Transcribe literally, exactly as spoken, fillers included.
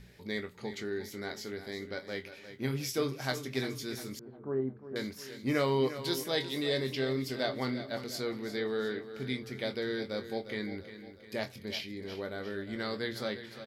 native cultures and that sort of thing, but like, you know, he still has to get into some scrape and, you know, just like Indiana Jones or that one episode where they were putting together the Vulcan death machine or whatever, you know, there's like